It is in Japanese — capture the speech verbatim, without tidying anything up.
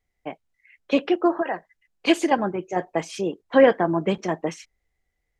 結局ほら、テスラも出ちゃったし、トヨタも出ちゃったし、